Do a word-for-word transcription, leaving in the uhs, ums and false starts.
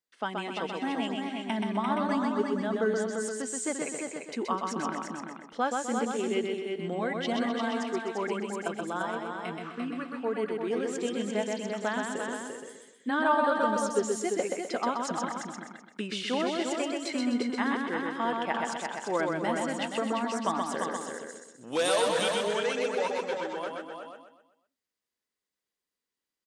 financial planning, and modeling with numbers specific to Oxnard, plus syndicated, more generalized recordings of live and pre-recorded real estate investing classes, not all of them specific to Oxnard. Be sure to stay tuned after the podcast for a message from our sponsors. Well, good morning and welcome everyone.